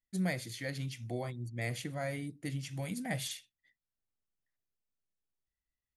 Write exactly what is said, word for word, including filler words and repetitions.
Smash. Se tiver gente boa em Smash, vai ter gente boa em Smash.